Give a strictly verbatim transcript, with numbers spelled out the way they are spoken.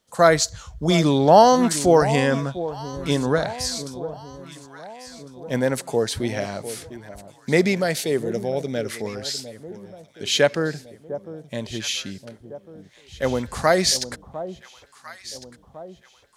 Christ, we long for him in rest. And then, of course, we have maybe my favorite of all the metaphors, the shepherd and his sheep. And when Christ